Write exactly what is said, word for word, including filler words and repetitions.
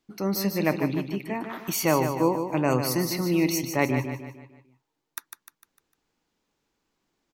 entonces de la política y se abocó a la docencia universitaria.